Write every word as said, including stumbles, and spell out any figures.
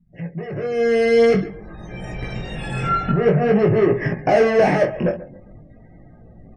بهذه اللحظة